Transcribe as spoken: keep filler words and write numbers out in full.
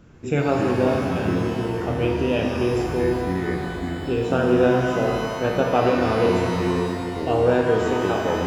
Teaching how students in community and preschool is one reason for better public knowledge on where to seek help.